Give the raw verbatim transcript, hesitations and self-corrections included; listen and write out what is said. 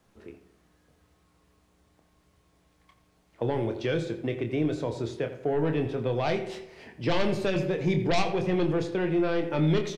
Along with Joseph, Nicodemus also stepped forward into the light. John says that he brought with him in verse thirty-nine a mixture